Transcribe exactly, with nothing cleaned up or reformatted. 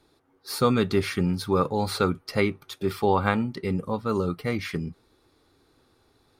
Some editions were also taped beforehand in other location.